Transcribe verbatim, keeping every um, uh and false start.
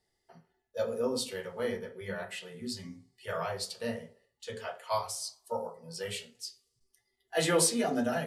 that will illustrate a way that we are actually using P R Is today to cut costs for organizations. As you'll see on the diagram,